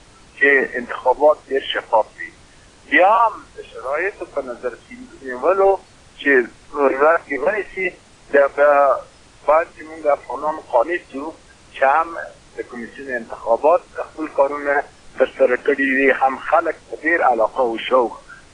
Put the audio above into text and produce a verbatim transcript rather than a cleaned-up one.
که انتخابات ډیر شفاف وي. بیا هم د شرایطو په نظر کې نیولو چې ضرورت کې ونیسي د باید چې موږ افغانان قانع شو چې هم د کمیسیون انتخابات خپل کارونه ترسره کړي دي، هم خلک په ډېر علاقه او شوق